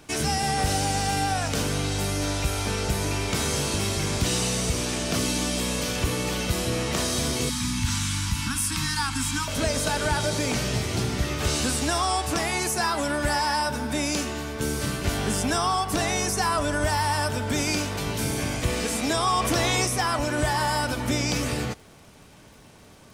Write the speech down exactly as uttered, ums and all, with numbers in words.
There's no place I would rather be. There's no place I would rather be. There's no place I would rather be.